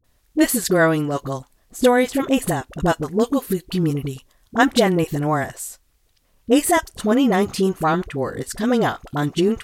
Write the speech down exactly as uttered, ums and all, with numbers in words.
This is Growing Local, stories from A S A P about the local food community. I'm Jen Nathan Orris. A S A P's twenty nineteen Farm Tour is coming up on June